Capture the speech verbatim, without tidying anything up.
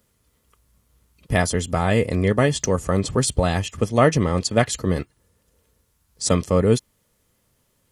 Passers-by and nearby storefronts were splashed with large amounts of excrement. Some photos